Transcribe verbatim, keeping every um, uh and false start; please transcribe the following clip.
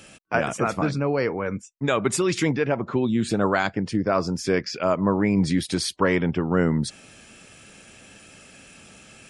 Yeah, it's not, it's there's no way it wins. No, but silly string did have a cool use in Iraq in two thousand six. Uh, Marines used to spray it into rooms.